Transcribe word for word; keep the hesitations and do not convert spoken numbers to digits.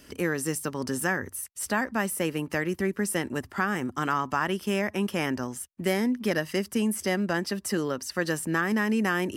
irresistible desserts. Start by saving thirty-three percent with Prime on all body care and candles. Then get a fifteen stem bunch of tulips for just nine ninety-nine